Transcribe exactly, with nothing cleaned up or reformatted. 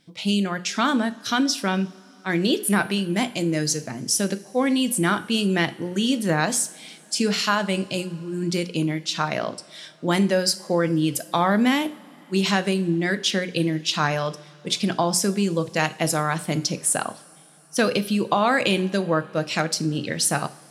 Pain or trauma comes from our needs not being met in those events. So the core needs not being met leads us to having a wounded inner child. When those core needs are met, we have a nurtured inner child, which can also be looked at as our authentic self. So if you are in the workbook, How to Meet Yourself,